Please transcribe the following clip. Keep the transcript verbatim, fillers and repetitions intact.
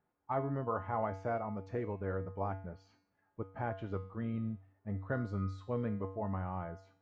I remember how I sat on the table there in the blackness, with patches of green and crimson swimming before my eyes.